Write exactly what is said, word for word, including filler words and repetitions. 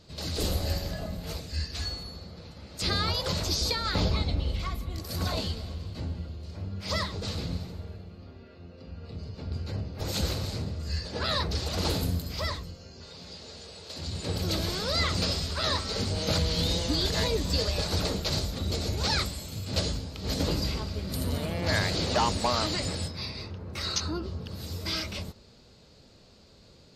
Time to shine. An enemy has been slain. Huh. Uh. Huh. Uh. Uh. We can do it. Uh. You have been slain. Come back.